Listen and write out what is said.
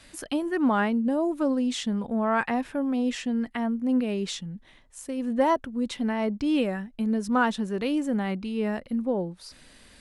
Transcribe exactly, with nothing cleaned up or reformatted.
In the mind, no volition or affirmation and negation, save that which an idea, inasmuch as it is an idea, involves.